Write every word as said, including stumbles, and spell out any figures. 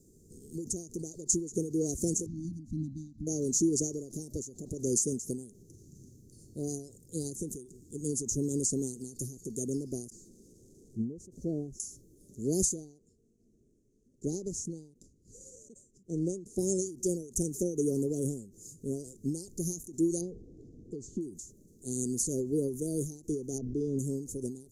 We talked about what she was going to do offensively, even from the back row, and she was able to accomplish a couple of those things tonight. Uh, yeah, I think it, it means a tremendous amount not to have to get in the box, miss a cross, rush out, grab a snack, and then finally eat dinner at ten thirty on the way home. You know, not to have to do that is huge. And so we are very happy about being home for the night.